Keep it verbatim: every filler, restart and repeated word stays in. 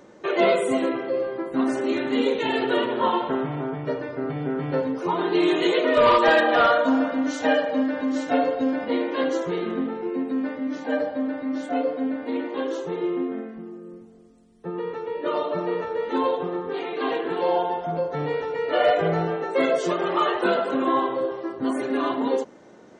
Was dir gegeben hat, kann dir nicht nur erlauben. Schritt, Schritt, mit dem Spiel. Schritt, Schritt, mit dem Spiel. Lob, Lob, mit dem Lob. Sind schon mal vertraut, dass ich da muss.